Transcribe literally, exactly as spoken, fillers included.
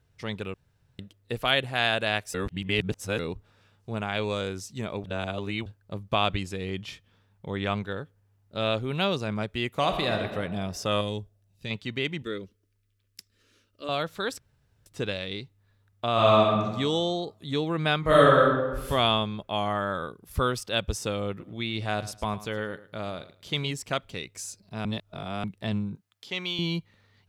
drink it. If I'd had access to when I was, you know, uh, of Bobby's age or younger, uh, who knows? I might be a coffee addict right now. So thank you, Baby Brew. Uh, our first today, um, you'll you'll remember from our first episode, we had a sponsor, uh, Kimmy's Cupcakes, and um, and Kimmy